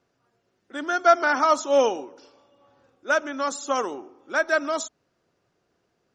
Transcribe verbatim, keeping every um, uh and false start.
Remember my household. Let me not sorrow. Let them not sorrow.